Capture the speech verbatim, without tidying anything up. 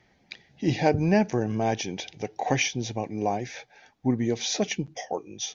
He had never imagined that questions about life would be of such importance.